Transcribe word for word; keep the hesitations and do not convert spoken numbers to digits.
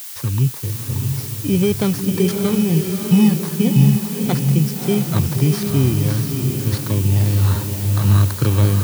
События. И вы там с кем-то исполняете? Нет, нет, нет. Австрийский? Австрийский я исполняю. Она открывает